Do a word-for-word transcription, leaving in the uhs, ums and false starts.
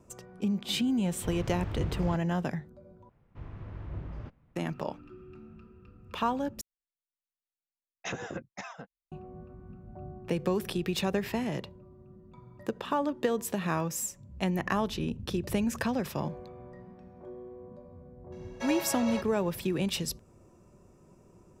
ingeniously adapted to one another. Example: polyps. They both keep each other fed. The polyp builds the house, and the algae keep things colorful. Reefs only grow a few inches.